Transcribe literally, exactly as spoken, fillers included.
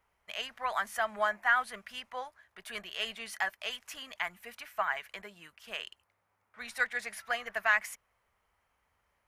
In April on some one thousand people between the ages of eighteen and fifty-five in the U K. Researchers explained that the vaccine